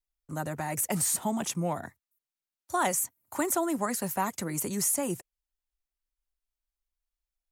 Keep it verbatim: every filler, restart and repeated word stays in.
leather bags, and so much more. Plus, Quince only works with factories that use safe